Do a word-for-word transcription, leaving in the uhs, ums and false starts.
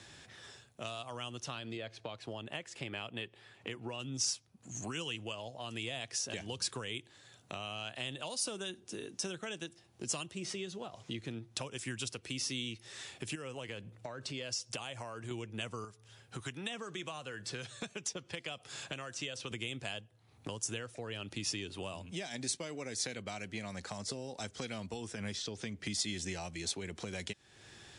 uh, around the time the Xbox One X came out, and it it runs really well on the X and yeah. looks great. Uh, and also, that to, to their credit, that it's on P C as well. You can, to- if you're just a P C, if you're a, like a R T S diehard who would never, who could never be bothered to to pick up an R T S with a gamepad, well, it's there for you on P C as well. Yeah, and despite what I said about it being on the console, I've played it on both, and I still think P C is the obvious way to play that game.